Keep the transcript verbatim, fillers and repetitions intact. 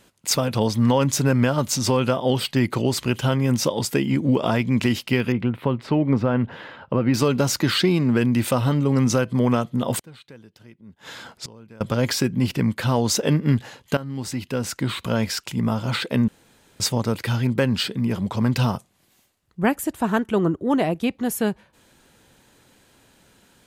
zweitausendneunzehn im März soll der Ausstieg Großbritanniens aus der E U eigentlich geregelt vollzogen sein. Aber wie soll das geschehen, wenn die Verhandlungen seit Monaten auf der Stelle treten? Soll der Brexit nicht im Chaos enden, dann muss sich das Gesprächsklima rasch ändern. Das Wort hat Karin Bensch in ihrem Kommentar. Brexit-Verhandlungen ohne Ergebnisse